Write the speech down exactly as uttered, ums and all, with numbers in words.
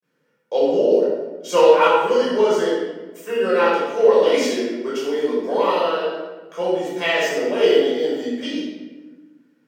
award. So I really wasn't figuring out the correlation between LeBron, Kobe's passing away, and the M V P.